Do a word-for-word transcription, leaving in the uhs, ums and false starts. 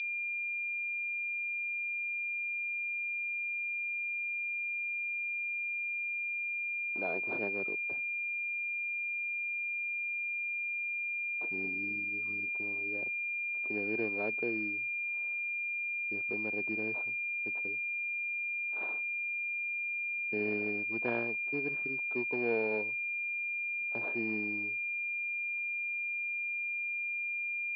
Nada que sea garota. Sí, justo ya. Quería ver el rato y, y después me retiro de eso. ¿Cachai? Eh, puta, ¿qué preferís tú como así?